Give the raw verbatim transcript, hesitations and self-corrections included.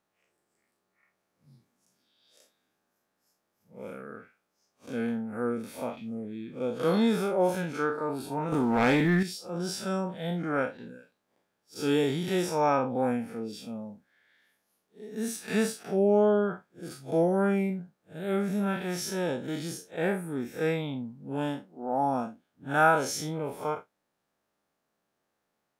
Whatever. I haven't heard of the fucking movie. But the only reason Alton Jerkov is one of the writers of this film and directed it. So yeah, he takes a lot of blame for this film. It's, it's poor, it's boring, and everything like I said. They just, everything went wrong. Not a single fuck